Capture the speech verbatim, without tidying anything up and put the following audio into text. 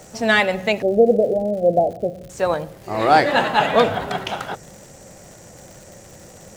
tonight and think a little bit longer about Chris Sillin. All right.